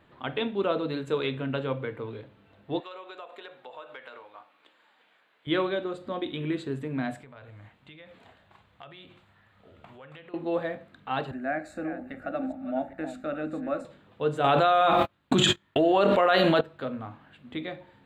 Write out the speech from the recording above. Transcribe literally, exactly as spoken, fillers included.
Attempt पूरा दो दिल से, वो एक घंटा जो आप बैठोगे वो करोगे तो आपके लिए बहुत बेटर होगा। ये हो गया दोस्तों अभी इंग्लिश, रीजनिंग, मैथ्स के बारे में, ठीक है। अभी वन डे टू गो है, आज रिलैक्स करो, एक आधा मॉक टेस्ट कर रहे हो तो बस, और ज़्यादा कुछ ओवर पढ़ाई मत करना, ठीक है।